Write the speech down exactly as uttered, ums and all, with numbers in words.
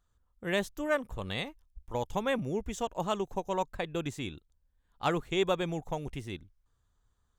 ৰেষ্টুৰেণ্টখনে প্ৰথমে মোৰ পিছত অহা লোকসকলক খাদ্য দিছিল আৰু সেইবাবে মোৰ খং উঠিছিল।